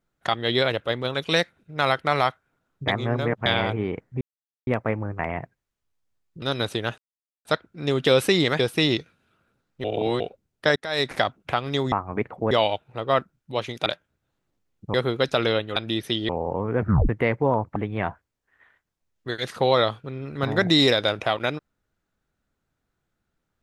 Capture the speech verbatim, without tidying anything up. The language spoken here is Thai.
กรรมเยอะๆอาจจะไปเมืองเล็กๆน่ารักน่ารักอย่างนี้แต่เมืองเมืองไหนเลิกงานอะพี่พี่พี่อยากไปเมืองไหนอะนั่นน่ะสินะสักนิวเจอร์ซีย์ไหมเจอร์ซีย์โอ้ยใกล้ๆกับทั้งนิวฝั่งวิทย์โค้ดยอร์กแล้วก็วอชิงตันแหละก็คือก็เจริญอยู่ดันดีซีโอ้แบบสนใจพวกอะไรเงี้ยเหรอเวสต์โคสต์เหรอมันมันก็ดีแหละแต่แถวนั้น